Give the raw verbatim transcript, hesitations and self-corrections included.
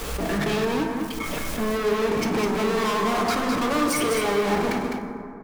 خلاص كده يعني